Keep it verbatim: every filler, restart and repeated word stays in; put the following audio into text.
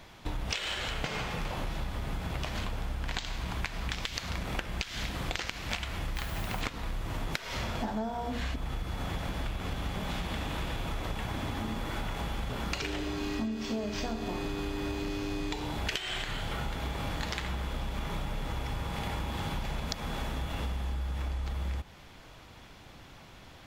打了。嗯，挺有效果。